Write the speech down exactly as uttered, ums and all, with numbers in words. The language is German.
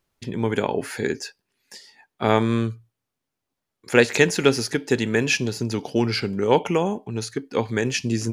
immer wieder auffällt. Ähm, vielleicht kennst du das, es gibt ja die Menschen, das sind so chronische Nörgler und es gibt auch Menschen, die sind